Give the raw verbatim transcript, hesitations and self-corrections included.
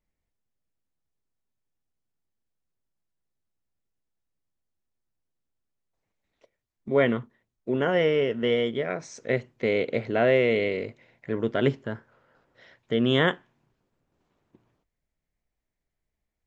Bueno, una de, de ellas, este, es la de El Brutalista. Tenía,